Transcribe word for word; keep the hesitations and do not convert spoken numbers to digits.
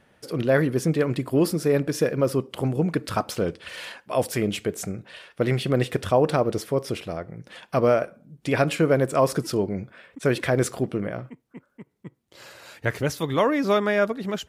Und Larry, wir sind ja um die großen Serien bisher immer so drumrum getrapselt auf Zehenspitzen, weil ich mich immer nicht getraut habe, das vorzuschlagen. Aber die Handschuhe werden jetzt ausgezogen. Jetzt habe ich keine Skrupel mehr. Ja, Quest for Glory soll man ja wirklich mal